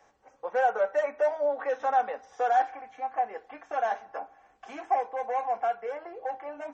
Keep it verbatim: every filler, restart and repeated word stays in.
Ô, vereador, até então o questionamento. O senhor acha que ele tinha caneta. O que, que o senhor acha, então? Que faltou boa vontade dele ou que ele não